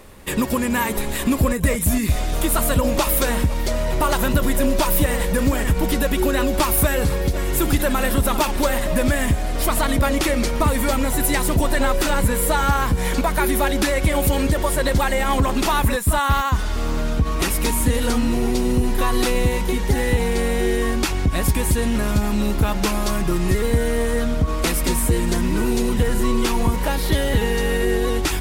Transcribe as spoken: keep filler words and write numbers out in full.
Nous connaît night, nous connaît Daisy. Qui ça c'est là on pas fait. Par la veine de bride mon pas fier. De moi, pour qui depuis qu'on est nous pas fait. Si vous quittez mal les choses à pas quoi. Demain, choix ça li paniquer. Pas arriver à une situation côté n'a phrase ça. M'pas qu'à vivre valider qui on forme déposséder bras les un l'autre m'pas vle ça. Est-ce que c'est l'amour qu'a les quitter? Est-ce que c'est l'amour qu'a abandonné? Est-ce que c'est nous désignons en cachet?